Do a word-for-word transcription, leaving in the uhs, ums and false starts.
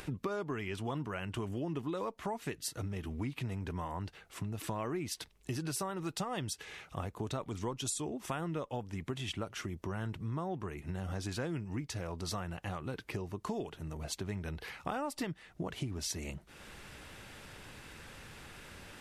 Burberry is one brand to have warned of lower profits amid weakening demand from the Far East. Is it a sign of the times? I caught up with Roger Saul, founder of the British luxury brand Mulberry, who now has his own retail designer outlet, Kilver Court, in the west of England. I asked him what he was seeing.